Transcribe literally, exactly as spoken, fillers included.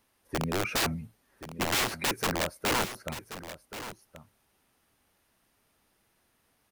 tymi uszami, i wąskie ceglaste usta.